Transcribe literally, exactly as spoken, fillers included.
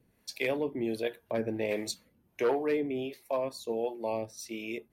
Scale of music by the names do, re, mi, fa, sol, la, si,